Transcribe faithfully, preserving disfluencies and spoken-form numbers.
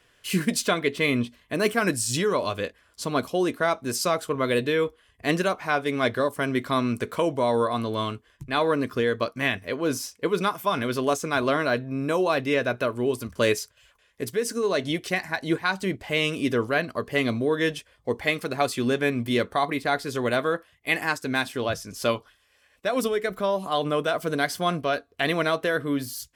huge chunk of change, and they counted zero of it. So I'm like, holy crap, this sucks. What am I going to do? Ended up having my girlfriend become the co-borrower on the loan. Now we're in the clear, but man, it was it was not fun. It was a lesson I learned. I had no idea that that rule is in place. It's basically like you can't ha- you have to be paying either rent or paying a mortgage or paying for the house you live in via property taxes or whatever, and it has to match your license. So that was a wake-up call. I'll know that for the next one, but anyone out there who's